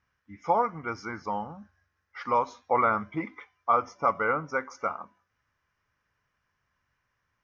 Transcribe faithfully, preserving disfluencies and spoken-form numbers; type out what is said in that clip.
Die folgende Saison schloss Olympique als Tabellensechster ab.